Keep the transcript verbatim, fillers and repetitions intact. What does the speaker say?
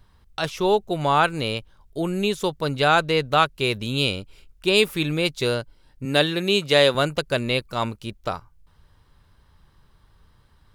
अशोक कुमार ने उन्नी सौ पंजाह् दे द्हाके दियें केईं फिल्में च नलिनी जयवंत कन्नै कम्म कीता।